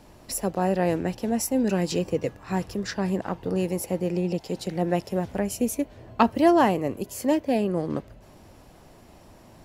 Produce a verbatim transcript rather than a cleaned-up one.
Sabay rayon məhkəməsinə müraciət edib. Hakim Şahin Abdullayevin sədrliyi ilə keçirilən məhkəmə prosesi aprel ayının ikisinə təyin olunub.